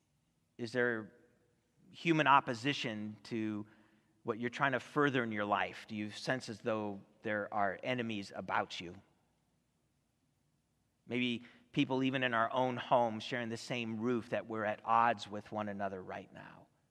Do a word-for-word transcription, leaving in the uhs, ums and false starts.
Is there human opposition to what you're trying to further in your life? Do you sense as though there are enemies about you? Maybe people even in our own homes sharing the same roof that we're at odds with one another right now.